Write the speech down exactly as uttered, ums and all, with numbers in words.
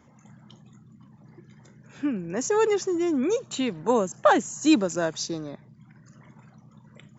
На сегодняшний день ничего. Спасибо за общение.